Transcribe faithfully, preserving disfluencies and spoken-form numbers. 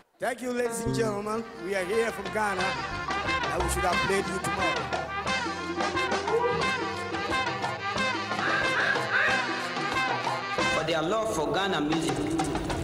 Thank you, ladies and gentlemen. We are here from Ghana, and we should have played you tomorrow. For their love for Ghana music,